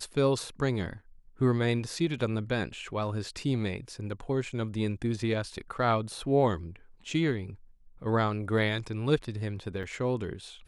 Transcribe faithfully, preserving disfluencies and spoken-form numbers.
Phil Springer, who remained seated on the bench while his teammates and a portion of the enthusiastic crowd swarmed, cheering, around Grant and lifted him to their shoulders.